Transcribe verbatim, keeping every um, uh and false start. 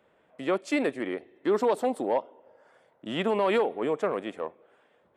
比较近的距离，比如说我从左移动到右，我用正手击球，